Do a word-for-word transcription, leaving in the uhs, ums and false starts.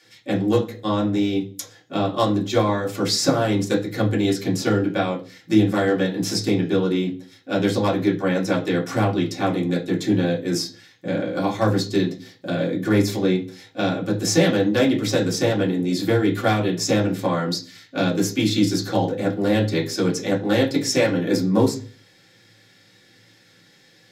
and look on the uh, on the jar for signs that the company is concerned about the environment and sustainability. Uh, there's a lot of good brands out there proudly touting that their tuna is uh, harvested uh, gracefully. Uh, but the salmon, ninety percent of the salmon in these very crowded salmon farms, uh, the species is called Atlantic. So it's Atlantic salmon is most